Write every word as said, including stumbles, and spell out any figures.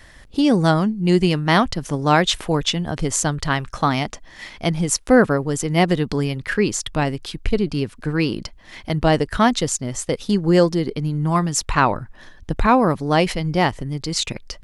He alone knew the amount of the large fortune of his sometime client, and his fervor was inevitably increased by the cupidity of greed, and by the consciousness that he wielded an enormous power, the power of life and death in the district.